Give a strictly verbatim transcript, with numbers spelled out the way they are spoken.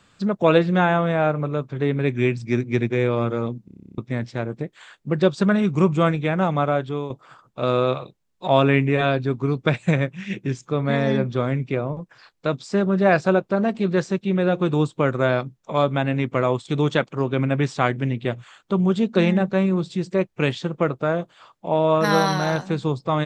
जब मैं कॉलेज में आया हूँ यार, मतलब थोड़े मेरे ग्रेड्स गिर गिर गए और अ, उतने अच्छे आ रहे थे। बट जब से मैंने ये ग्रुप ज्वाइन किया ना, हमारा जो ऑल इंडिया जो ग्रुप है इसको मैं हम्म। जब ज्वाइन किया हूँ, तब से मुझे ऐसा लगता है ना कि जैसे कि मेरा कोई दोस्त पढ़ रहा है और मैंने नहीं पढ़ा, उसके दो चैप्टर हो गए, मैंने अभी स्टार्ट भी नहीं किया, तो मुझे कहीं ना हम्म। कहीं उस चीज का एक प्रेशर पड़ता है। और मैं फिर हाँ। सोचता हूँ